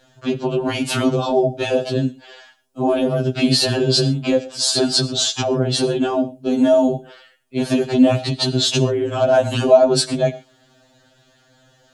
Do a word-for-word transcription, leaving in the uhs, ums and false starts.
People that read through the whole bit and whatever the piece is and get the sense of the story, so they know they know if they're connected to the story or not. I knew I was connected.